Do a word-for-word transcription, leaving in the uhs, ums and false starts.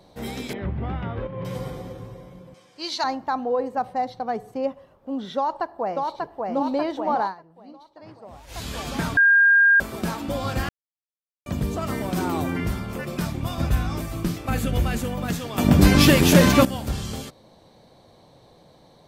E já em Tamoios, a festa vai ser com Jota Quest, Jota Quest no Jota mesmo Quest. horário, vinte e três horas. Namorar, só na moral. Mais uma, mais uma, mais uma. Shake, shake, come on.